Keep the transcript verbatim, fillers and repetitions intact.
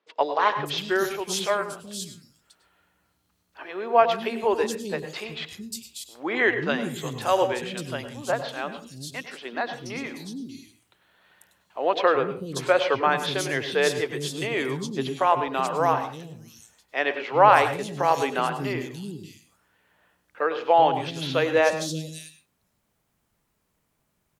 a lack of spiritual discernment. I mean, we watch people that, that teach weird things on television and think, oh, that sounds interesting. That's new. I once heard a professor of mine in seminary said, if it's new, it's probably not right. And if it's right, it's probably not new. Curtis Vaughan used to say that